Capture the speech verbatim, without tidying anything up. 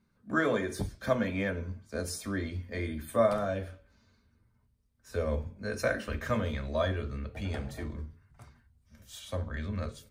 really it's coming in, that's three eighty-five. So it's actually coming in lighter than the P M two. For some reason, that's